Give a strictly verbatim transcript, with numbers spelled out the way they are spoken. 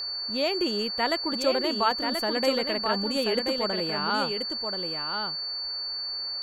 ஏண்டி தலை குளிச்ச உடனே பாத்ரூம் சல்லடையில கிடக்குற முடியை எடுத்து போடலையா எடுத்து போடலையா